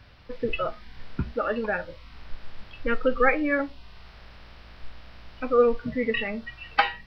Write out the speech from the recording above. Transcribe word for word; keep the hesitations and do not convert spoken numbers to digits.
Let's do up. So let's do that. Now click right here at the little computer thing.